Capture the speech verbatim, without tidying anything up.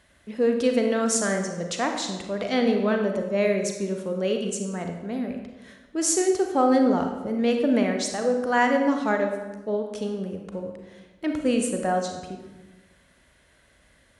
who had given no signs of attraction toward any one of the various beautiful ladies he might have married, was soon to fall in love and make a marriage that would gladden the heart of old King Leopold and please the Belgian people.